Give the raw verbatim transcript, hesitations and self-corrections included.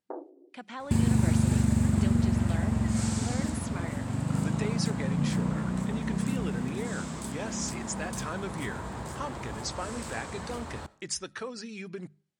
Capella University. Don't just learn, learn smarter. The days are getting shorter, and you can feel it in the air. Yes, it's that time of year. Pumpkin is finally back at Dunkin'. It's the cozy you've been